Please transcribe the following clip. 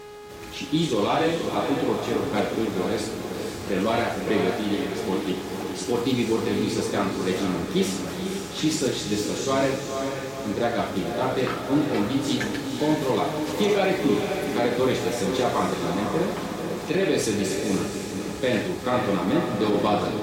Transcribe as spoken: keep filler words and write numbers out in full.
și izolare a tuturor celor care își doresc preluarea pregătirii sportive. Sportivii vor trebui să stea într-un regim închis și să-și desfășoare întreaga activitate în condiții controlate. Fiecare club care dorește să înceapă antrenamentele trebuie să dispună pentru cantonament de o bază